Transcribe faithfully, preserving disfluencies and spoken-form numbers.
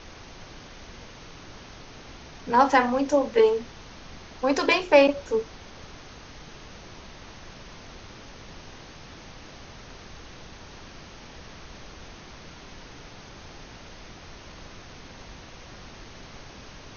Nossa, é muito bem. Muito bem feito.